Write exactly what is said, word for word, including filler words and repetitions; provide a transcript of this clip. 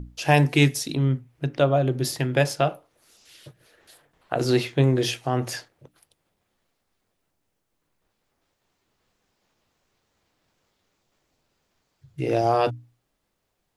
Scheint geht's ihm mittlerweile ein bisschen besser. Also ich bin gespannt. Ja,